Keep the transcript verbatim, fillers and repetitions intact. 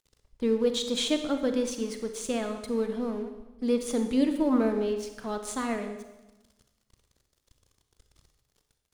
through which the ship of Odysseus would sail toward home, lived some beautiful mermaids called Sirens.